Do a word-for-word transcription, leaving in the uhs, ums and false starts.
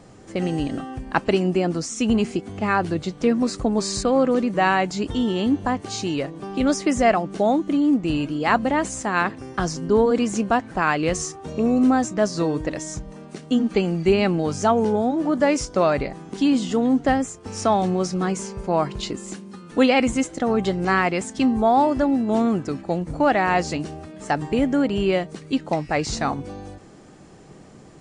feminino, aprendendo o significado de termos como sororidade e empatia, que nos fizeram compreender e abraçar as dores e batalhas umas das outras. Entendemos ao longo da história que juntas somos mais fortes. Mulheres extraordinárias que moldam o mundo com coragem, sabedoria e compaixão.